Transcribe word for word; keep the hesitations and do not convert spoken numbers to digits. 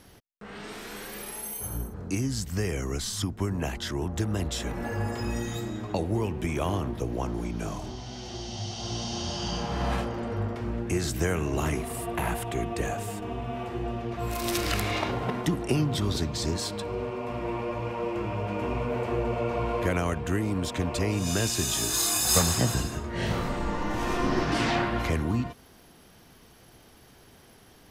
Is there a supernatural dimension? A world beyond the one we know? Is there life after death? Do angels exist? Can our dreams contain messages from heaven? Can we